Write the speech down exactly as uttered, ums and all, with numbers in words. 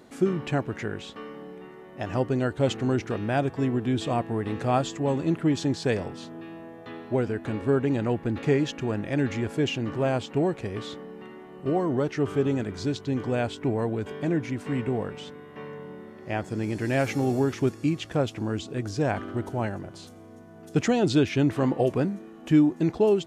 food temperatures, and helping our customers dramatically reduce operating costs while increasing sales. Whether converting an open case to an energy-efficient glass door case, or retrofitting an existing glass door with energy-free doors, Anthony International works with each customer's exact requirements. The transition from open to enclosed